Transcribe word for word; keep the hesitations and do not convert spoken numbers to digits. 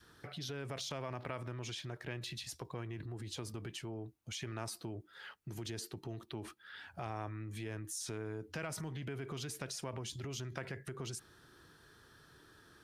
taki, że Warszawa naprawdę może się nakręcić i spokojnie mówić o zdobyciu osiemnastu dwudziestu punktów, um, więc teraz mogliby wykorzystać słabość drużyn tak jak wykorzystali